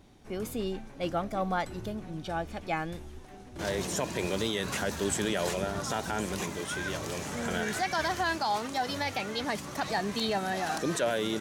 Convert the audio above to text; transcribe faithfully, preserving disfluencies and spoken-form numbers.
表示離港購物已經唔再吸引。係 shopping 嗰啲嘢係到處都有㗎啦，沙灘唔一定到處都有㗎嘛，係咪、嗯？即係覺得香港有啲咩景點係吸引啲咁樣樣。咁就係